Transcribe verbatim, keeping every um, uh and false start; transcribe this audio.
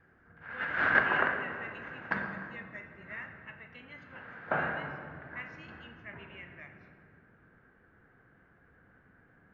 Puede ser de edificio, de cierta entidad, a pequeñas construcciones, casi infraviviendas.